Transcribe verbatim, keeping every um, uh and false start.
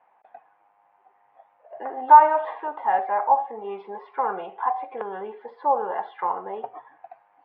Lyot filters are often used in astronomy, particularly for solar astronomy.